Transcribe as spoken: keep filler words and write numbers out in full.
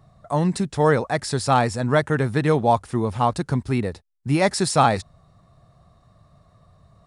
own tutorial exercise and record a video walkthrough of how to complete it. The exercise